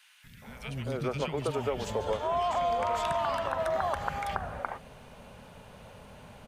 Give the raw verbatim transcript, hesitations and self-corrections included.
Dat is maar goed dat het wel moet stoppen.